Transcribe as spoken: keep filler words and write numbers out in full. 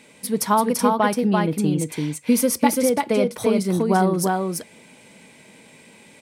were targeted, were targeted by, communities by communities who suspected, who suspected they had poisoned, poisoned wells, wells